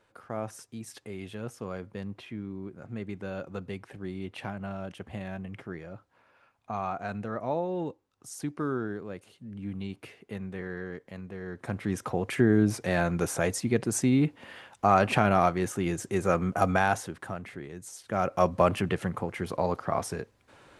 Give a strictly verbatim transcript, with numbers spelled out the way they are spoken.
across East Asia, so I've been to maybe the the big three, China, Japan, and Korea. Uh, and they're all super like unique in their in their country's cultures and the sites you get to see. Uh, China obviously is is a, a massive country. It's got a bunch of different cultures all across it.